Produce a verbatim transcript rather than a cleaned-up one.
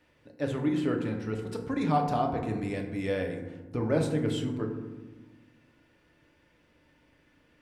As a research interest, it's a pretty hot topic in the N B A, the resting of super